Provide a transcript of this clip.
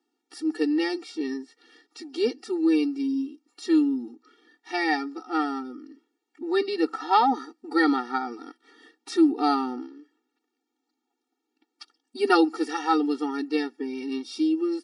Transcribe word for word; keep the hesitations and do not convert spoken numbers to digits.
some connections to get to Wendy, to have um, Wendy to call Grandma Holler to, um, you know, because Holler was on her deathbed, and she was